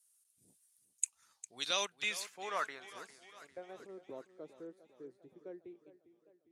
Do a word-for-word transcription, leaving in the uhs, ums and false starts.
Without these four audiences, international broadcasters face difficulty in